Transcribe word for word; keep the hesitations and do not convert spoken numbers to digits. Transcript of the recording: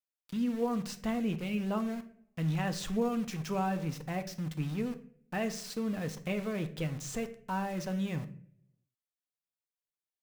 He won't stand it any longer, and he has sworn to drive his axe into you as soon as ever he can set eyes on you.